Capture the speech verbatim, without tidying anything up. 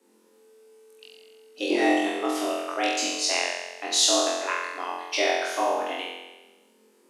He heard a muffled grating sound and saw the black mark jerk forward in it.